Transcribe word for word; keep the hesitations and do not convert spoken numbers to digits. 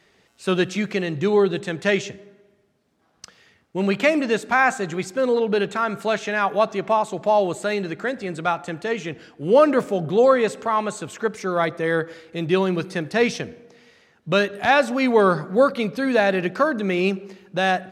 so that you can endure the temptation. When we came to this passage, we spent a little bit of time fleshing out what the Apostle Paul was saying to the Corinthians about temptation. Wonderful, glorious promise of Scripture right there in dealing with temptation. But as we were working through that, it occurred to me that